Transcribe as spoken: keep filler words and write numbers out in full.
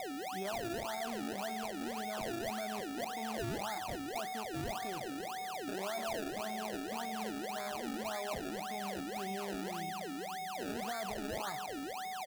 يا أيها الذين آمنوا اتقوا الله حق تقاته ولا تموتن إلا وأنتم مسلمون. عباد الله